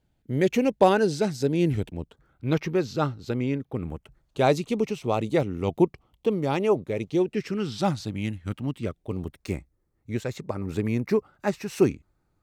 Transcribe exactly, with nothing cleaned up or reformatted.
مےٚ چھُنہٕ پانہٕ زانٛہہ زٔمیٖن ہیوٚتمُت نہ چھُ مےٚ زانٛہہ زٔمیٖن کُنمُت کیازِ کہِ بہٕ چھُس واریاہ لۄکُٹ تہٕ میانیو گرِکٮ۪و تہِ چھُنہٕ زانٛہہ زٔمیٖن ہیوٚتمُت یا کُنمُت کینٛہہ یُس اسہِ پنُن زٔمیٖن چھُ اسہِ چھُ سُے